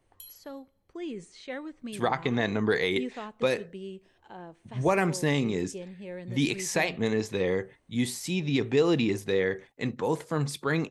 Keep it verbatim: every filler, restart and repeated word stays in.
So please share with me. It's rocking that number eight. You thought this but would be a what I'm saying is the region. Excitement is there. You see the ability is there, and both From Spring